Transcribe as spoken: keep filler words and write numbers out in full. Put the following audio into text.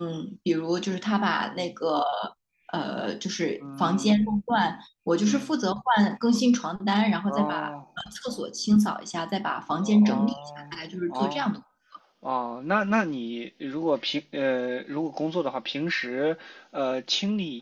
嗯，比如就是他把那个呃，就是房间嗯弄乱，我就是负嗯，责换更新床单，然后再把哦呃厕所清扫一下，再把房间整理一下，哦大概就是做这样哦的。哦，那那你如果平呃如果工作的话，平时呃清理